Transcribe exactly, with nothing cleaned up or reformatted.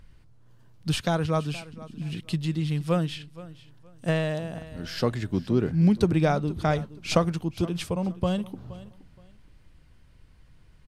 dos caras lá dos, de, que dirigem vans. É... Choque de Cultura? Muito obrigado, Caio. Choque de Cultura, eles foram no Pânico.